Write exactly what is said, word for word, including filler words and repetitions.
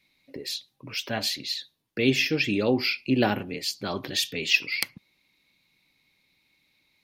Insectes, crustacis, peixos i ous i larves d'altres peixos.